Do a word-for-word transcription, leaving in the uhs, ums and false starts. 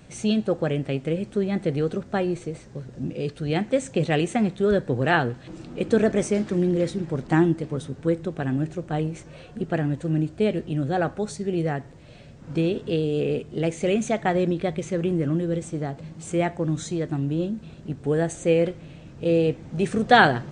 ciento cuarenta y tres estudiantes de otros países, estudiantes que realizan estudios de posgrado. Esto representa un ingreso importante, por supuesto, para nuestro país y para nuestro ministerio, y nos da la posibilidad de eh, la excelencia académica que se brinda en la universidad sea conocida también y pueda ser eh, disfrutada